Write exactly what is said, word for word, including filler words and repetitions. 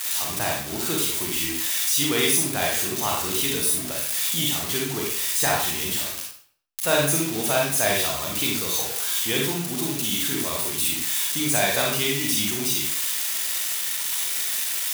唐代模特体绘之，其为宋代淳化则贴的俗本，异常珍贵，价值连城。但曾国藩在赏玩片刻后，原封不动地退还回去，并在当天日记中写